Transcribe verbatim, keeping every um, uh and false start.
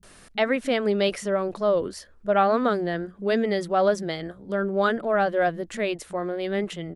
Every family makes their own clothes, but all among them, women as well as men, learn one or other of the trades formerly mentioned.